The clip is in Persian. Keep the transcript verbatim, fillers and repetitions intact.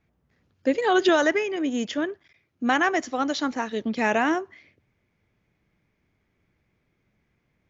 ببین حالا جالبه اینو میگی، چون منم اتفاقا داشتم تحقیق میکردم.